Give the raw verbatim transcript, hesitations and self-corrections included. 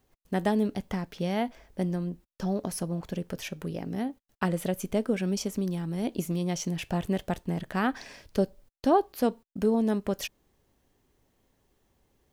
na danym etapie będą tą osobą, której potrzebujemy, ale z racji tego, że my się zmieniamy i zmienia się nasz partner, partnerka, to to, co było nam potrzebne,